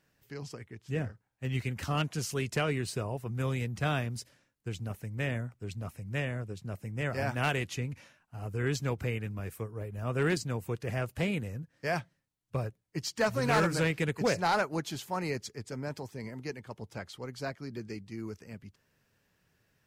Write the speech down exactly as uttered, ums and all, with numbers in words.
feels like it's yeah. there. And you can consciously tell yourself a million times, there's nothing there, there's nothing there, there's nothing there. Yeah. I'm not itching. Uh, there is no pain in my foot right now. There is no foot to have pain in. Yeah. But it's definitely not. Nerves ain't gonna quit. It's not. A, which is funny. It's it's a mental thing. I'm getting a couple texts. What exactly did they do with the amputee?